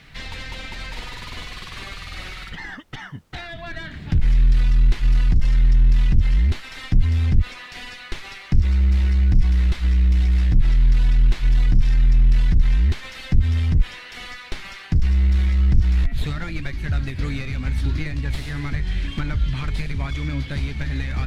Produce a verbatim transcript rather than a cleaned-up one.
ये back side आप देख रहे हो, ये हमारे स्कूटी है, जैसे कि हमारे मतलब भारतीय रिवाजों में होता है, ये पहले